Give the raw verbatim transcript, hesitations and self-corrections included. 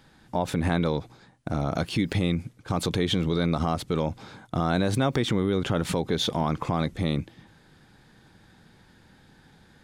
often handle uh, acute pain consultations within the hospital. Uh, and as an outpatient, we really try to focus on chronic pain.